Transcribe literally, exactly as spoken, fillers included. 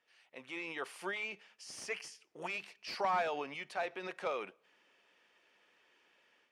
and getting your free six-week trial when you type in the code